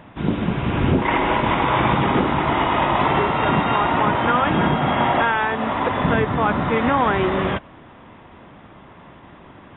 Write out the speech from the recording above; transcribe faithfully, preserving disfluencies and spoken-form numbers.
five five nine and six oh five two nine.